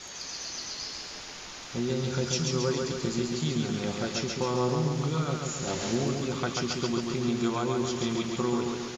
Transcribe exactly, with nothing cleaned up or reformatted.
Я не хочу говорить позитивно, я хочу поругаться. Вот я хочу, чтобы ты не говорил что-нибудь против.